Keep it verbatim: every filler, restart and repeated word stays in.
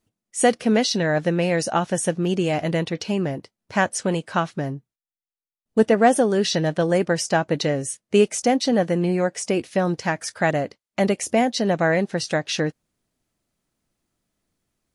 said Commissioner of the Mayor's Office of Media and Entertainment, Pat Swinney-Kaufman. With the resolution of the labor stoppages, the extension of the New York State film tax credit, and expansion of our infrastructure